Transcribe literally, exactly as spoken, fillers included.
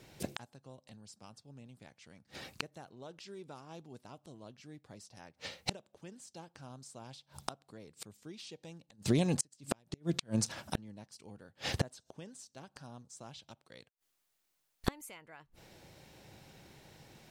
ethical, and responsible manufacturing. Get that luxury vibe without the luxury price tag. Hit up quince.com slash upgrade for free shipping and three hundred sixty-five day returns on your next order. That's quince.com slash upgrade. I'm Sandra.